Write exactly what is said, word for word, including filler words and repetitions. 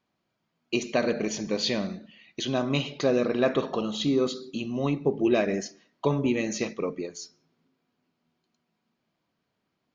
Esta representación es una mezcla de relatos conocidos y muy populares con vivencias propias.